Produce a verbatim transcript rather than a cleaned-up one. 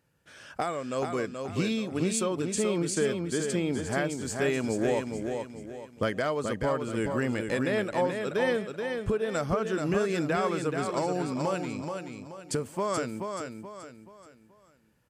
I don't know, but don't know, he when he, he sold the when team, he said team, this team this has to stay in Milwaukee. Milwaukee. Like that was like a part of the agreement. The agreement. And then, and also, then, then, then put in a hundred million dollars of his own money, money to fund. To fund